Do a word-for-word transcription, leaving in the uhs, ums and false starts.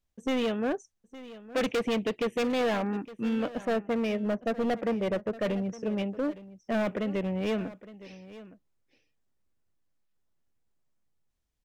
idiomas, porque siento que se me da, mm, o sea, se me es más fácil aprender a tocar un instrumento a aprender un idioma.